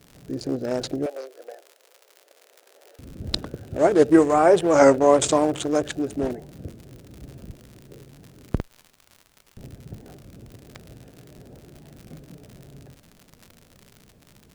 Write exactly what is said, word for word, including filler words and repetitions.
These things I ask in your name. Amen. All right, if you rise, we'll have our song selection this morning.